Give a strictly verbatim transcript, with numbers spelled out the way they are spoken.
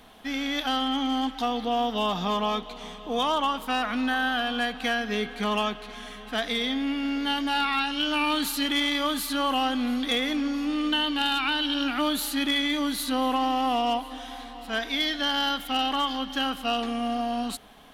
أنقض ظهرك ورفعنا لك ذكرك فإن مع العسر يسرا إن مع العسر يسرا فإذا فرغت فانصب